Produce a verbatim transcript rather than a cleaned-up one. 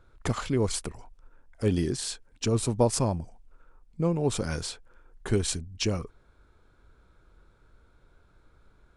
Cagliostro, alias Joseph Balsamo, known also as Cursed Joe.